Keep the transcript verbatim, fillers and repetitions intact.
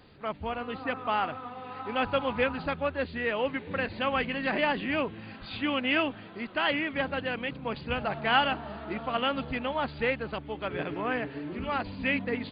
para fora nos separa. E nós estamos vendo isso acontecer. Houve pressão, a igreja reagiu, se uniu e está aí verdadeiramente mostrando a cara e falando que não aceita essa pouca vergonha, que não aceita isso.